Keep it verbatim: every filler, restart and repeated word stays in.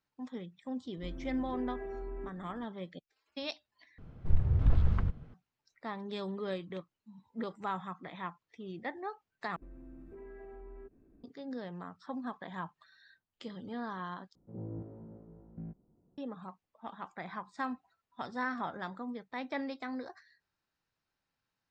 không phải không chỉ về chuyên môn đâu, mà nó là về cái ấy. Càng nhiều người được được vào học đại học thì đất nước càng, những cái người mà không học đại học kiểu như là khi mà học họ học đại học xong, họ ra họ làm công việc tay chân đi chăng nữa